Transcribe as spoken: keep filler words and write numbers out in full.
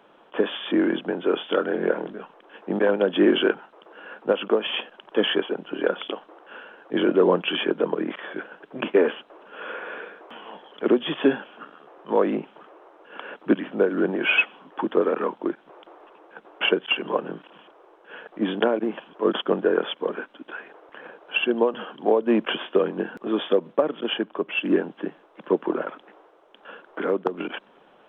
test series między Australią i Anglią. I miałem nadzieję, że nasz gość też jest entuzjastą i że dołączy się do moich gier. Rodzice moi byli w Melbourne już półtora roku przed Szymonem i znali polską diasporę tutaj. Szymon, młody i przystojny, został bardzo szybko przyjęty i popularny. Grał dobrze